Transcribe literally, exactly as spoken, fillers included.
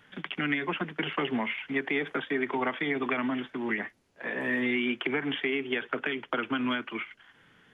Επικοινωνιακός αντιπερισπασμός, γιατί έφτασε η δικογραφία για τον Καραμάνλη στη Βουλή. Ε, η κυβέρνηση ίδια στα τέλη του περασμένου έτους